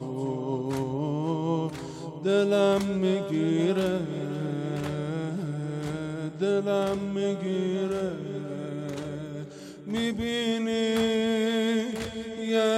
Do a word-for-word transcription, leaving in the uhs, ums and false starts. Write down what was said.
دلم میگیره دلم میگیره میبینی